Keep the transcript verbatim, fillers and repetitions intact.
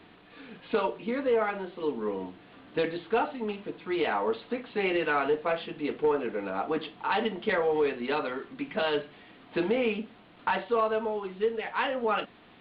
So here they are in this little room. They're discussing me for three hours, fixated on if I should be appointed or not, which I didn't care one way or the other, because to me, I saw them always in there. I didn't want to